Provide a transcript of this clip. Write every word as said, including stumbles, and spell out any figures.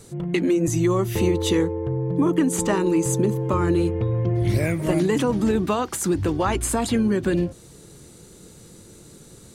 It means your future. Morgan Stanley Smith Barney. The little blue box with the white satin ribbon.